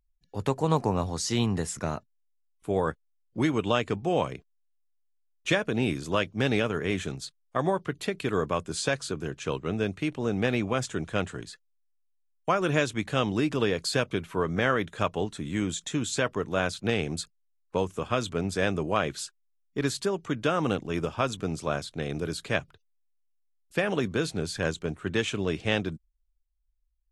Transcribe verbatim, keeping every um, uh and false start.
男の子が欲しいんですが for we would like a boy. Japanese, like many other Asians, are more particular about the sex of their children than people in many Western countries. While it has become legally accepted for a married couple to use two separate last names, both the husband's and the wife's, it is still predominantly the husband's last name that is kept. Family business has been traditionally handed